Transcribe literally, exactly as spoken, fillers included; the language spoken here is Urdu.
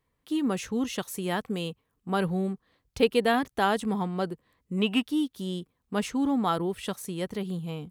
کی مشہور شخصیات میں مرحوم ٹھیکیدار تاج محمد نگکی کی مشہور و معروف شخصیت رہی ہیں ۔